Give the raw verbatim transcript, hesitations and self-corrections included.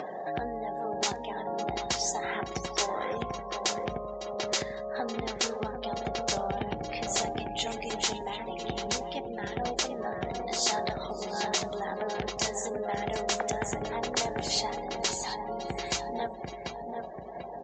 I'll never walk out unless I have to, boy. I'll never walk out the door, cause I get drunk and dramatic. You get mad over nothing. I shout a whole lot of blabber, but doesn't matter, it doesn't. I never shout at this, honey. Never, never.